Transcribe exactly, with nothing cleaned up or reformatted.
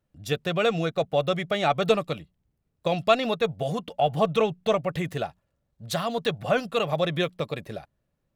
ଯେତେବେଳେ ମୁଁ ଏକ ପଦବୀ ପାଇଁ ଆବେଦନ କଲି, କମ୍ପାନୀ ମୋତେ ବହୁତ ଅଭଦ୍ର ଉତ୍ତର ପଠେଇଥିଲା, ଯାହା ମୋତେ ଭୟଙ୍କର ଭାବରେ ବିରକ୍ତ କରିଥିଲା।